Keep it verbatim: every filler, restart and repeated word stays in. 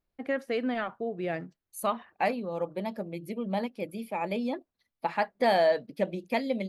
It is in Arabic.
كده في سيدنا يعقوب يعني. صح، ايوه، ربنا كان مديله الملكه دي فعليا. فحتى كان بيكلم